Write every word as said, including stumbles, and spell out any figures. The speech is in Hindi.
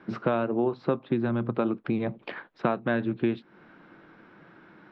संस्कार, वो सब चीज़ें हमें पता लगती हैं। साथ में एजुकेशन